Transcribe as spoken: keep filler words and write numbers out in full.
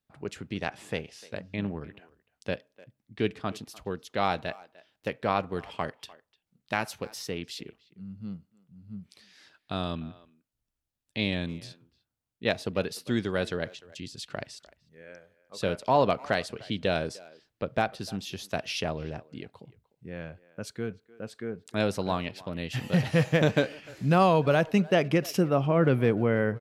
which would be that faith, that inward, that good conscience towards God, that that Godward heart. That's what saves you. Mm-hmm. Mm-hmm. Um, and yeah, so but it's through the resurrection of Jesus Christ. Yeah. Okay. So it's all about Christ, what he does, but baptism's just that shell or that vehicle. Yeah, that's good. That's good. That was a long explanation, but no, but I think that gets to the heart of it, where